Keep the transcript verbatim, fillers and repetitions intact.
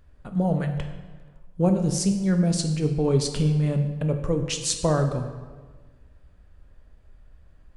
A moment. One of the senior messenger boys came in and approached Spargo.